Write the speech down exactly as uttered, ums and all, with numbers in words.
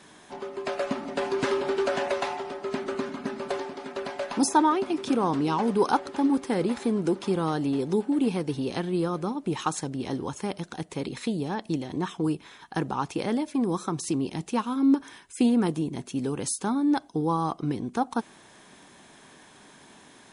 مستمعين الكرام، يعود أقدم تاريخ ذكر لظهور هذه الرياضة بحسب الوثائق التاريخية إلى نحو أربعة آلاف وخمسمائة عام في مدينة لورستان ومنطقة